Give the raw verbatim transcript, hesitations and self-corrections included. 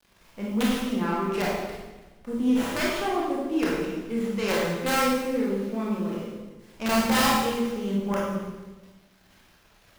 and which we now reject. But the essential of the theory is there, very clearly formulated, and that is the important